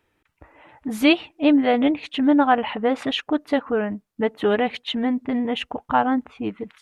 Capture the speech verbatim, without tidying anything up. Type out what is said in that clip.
Zik, imdanen keččmen ɣer leḥbas acku ttakren, ma d tura keččmen-ten acku qqaren-d tidet.